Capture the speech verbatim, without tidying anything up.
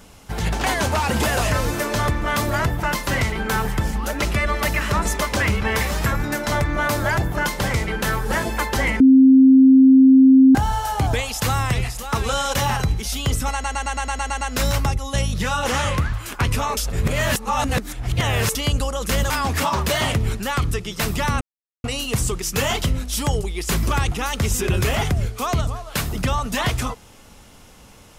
Everybody get up. Baseline, I love that. 이 신선한 음악을 레이어해. I can't hear on them. 친구를 데려온 커피. 남들이 양간. 네 입속에 스낵. 주위에서 빨간 기술을 내. Hold up, 이건 내 컵.